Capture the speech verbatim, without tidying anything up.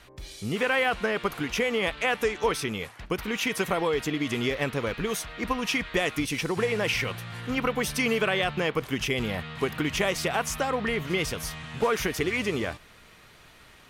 Невероятное подключение этой осени. Подключи цифровое телевидение эн тэ вэ плюс и получи пять тысяч рублей на счет. Не пропусти невероятное подключение. Подключайся от ста рублей в месяц. Больше телевидения